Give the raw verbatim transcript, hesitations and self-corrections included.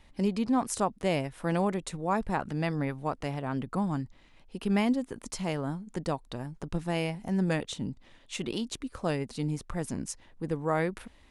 And he did not stop there, for in order to wipe out the memory of what they had undergone, he commanded that the tailor, the doctor, the purveyor, and the merchant should each be clothed in his presence with a robe